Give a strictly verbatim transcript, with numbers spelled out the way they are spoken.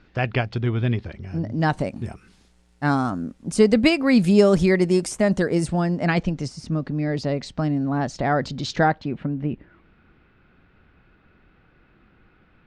that got to do with anything? N- nothing. Yeah. Um, so the big reveal here, to the extent there is one, and I think this is smoke and mirrors, I explained in the last hour, to distract you from the